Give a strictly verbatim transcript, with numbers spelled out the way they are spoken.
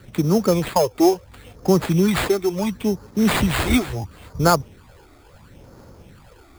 que nunca nos faltou, continue sendo muito incisivo na